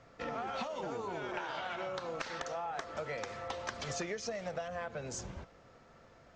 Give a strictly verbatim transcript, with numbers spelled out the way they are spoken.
Oh! Okay, so you're saying that that happens